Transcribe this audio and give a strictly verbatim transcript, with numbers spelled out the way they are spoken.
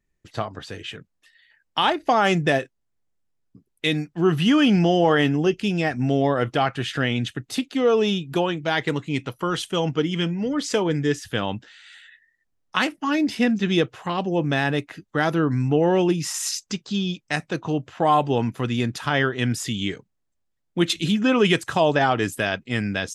conversation. I find that in reviewing more and looking at more of Doctor Strange, particularly going back and looking at the first film, but even more so in this film, I find him to be a problematic, rather morally sticky, ethical problem for the entire M C U, which he literally gets called out as that in this